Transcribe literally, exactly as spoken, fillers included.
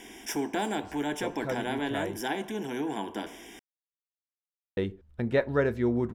छोटा नागपुराच्या पठारावेल्यान जायत्यो न्हंयो व्हांवतात. And get rid of your wood